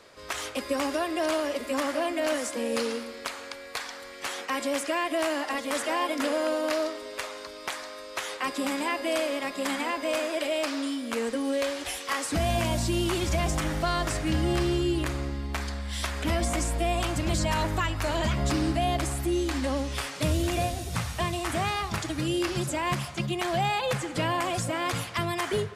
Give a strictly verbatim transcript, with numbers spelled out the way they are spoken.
If you're gonna, if you're gonna stay, I just gotta, I just gotta know. I can't have it, I can't have it any other way. I swear she's destined for the screen, closest thing to Michelle Pfeiffer that you've ever seen. No lady, running down to the real side, taking away to the dark side. I wanna be